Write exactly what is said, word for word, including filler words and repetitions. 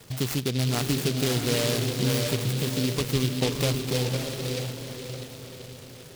Ste si keď nám napíšete, že keď ste si vypočuli v podcaste